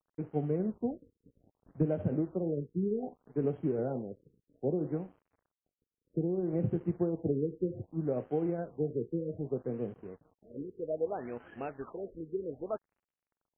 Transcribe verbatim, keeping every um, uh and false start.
el fomento de la salud preventiva de los ciudadanos. Por ello, creo en este tipo de proyectos y lo apoya desde todas sus dependencias. En lo que va del año, más de tres millones de vacunas